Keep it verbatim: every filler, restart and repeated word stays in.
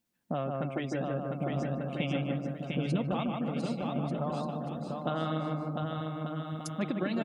uh, countries that uh, countries that came. There's no problem. There's no problem. Um, um, I could bring up